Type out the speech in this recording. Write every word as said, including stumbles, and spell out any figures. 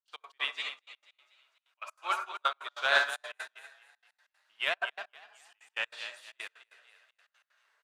что впереди, поскольку нам мешает свет. Я следящий свет.